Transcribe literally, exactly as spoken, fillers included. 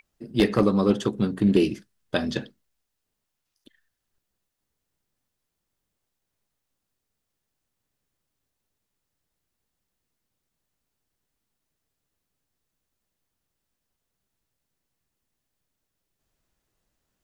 yakalamaları çok mümkün değil bence.